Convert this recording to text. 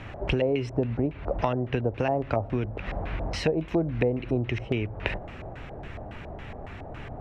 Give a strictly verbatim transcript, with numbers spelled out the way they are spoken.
place the brick onto the plank of wood so it would bend into shape.